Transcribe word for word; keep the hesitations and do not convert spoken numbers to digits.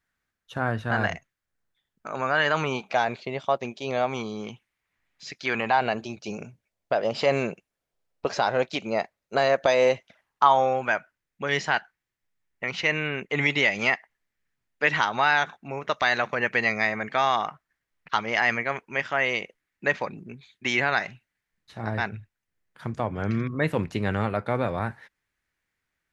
ใช่ใช่นั่นแหละเออมันก็เลยต้องมีการ critical thinking แล้วก็มีสกิลในด้านนั้นจริงๆแบบอย่างเช่นปรึกษาธุรกิจเนี่ยนายจะไปเอาแบบบริษัทอย่างเช่น Nvidia อย่างเงี้ยไปถามว่ามูฟต่อไปเราควรจะเป็นยังไงมันก็ถาม เอ ไอ มันก็ไม่ค่อยได้ผลดีเท่าไหร่ใช่ละกันคำตอบมันไม่สมจริงอะเนาะแล้วก็แบบว่า